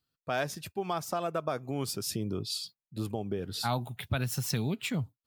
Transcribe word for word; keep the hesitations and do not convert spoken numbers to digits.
Parece tipo uma sala da bagunça, assim, dos, dos bombeiros. Algo que pareça ser útil?